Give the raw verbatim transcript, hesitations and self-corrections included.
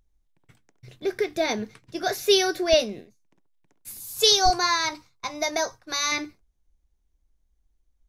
Look at them. You got seal twins. Seal Man and the Milkman.